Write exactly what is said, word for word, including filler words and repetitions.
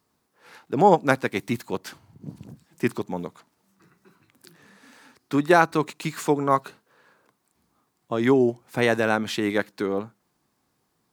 De mondok nektek egy titkot. Titkot mondok. Tudjátok, kik fognak a jó fejedelemségektől